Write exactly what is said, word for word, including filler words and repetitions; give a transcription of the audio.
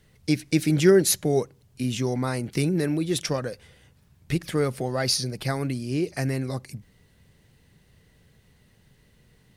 If if endurance sport is your main thing, then we just try to pick three or four races in the calendar year, and then like